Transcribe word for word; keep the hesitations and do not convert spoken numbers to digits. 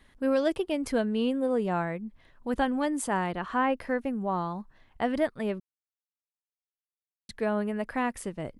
We were looking into a mean little yard, with on one side a high curving wall, evidently of growing in the cracks of it.